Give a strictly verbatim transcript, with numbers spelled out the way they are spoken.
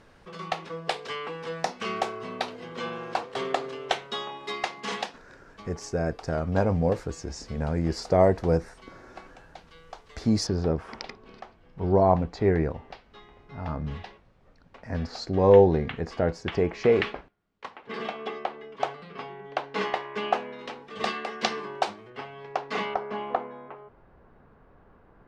It's that uh, metamorphosis, you know, you start with pieces of raw material, um, and slowly it starts to take shape.